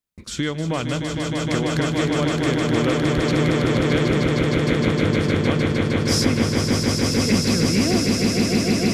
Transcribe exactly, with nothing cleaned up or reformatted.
acción humana que busca sí, en teoría